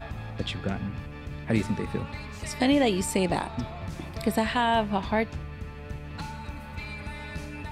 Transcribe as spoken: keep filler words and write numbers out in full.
that you've gotten? How do you think they feel? It's funny that you say that, because I have a hard